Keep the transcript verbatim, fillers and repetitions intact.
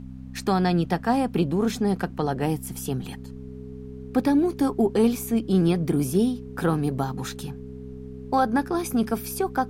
что она не такая придурочная, как полагается в семь лет. Потому-то у Эльсы и нет друзей, кроме бабушки. У одноклассников все как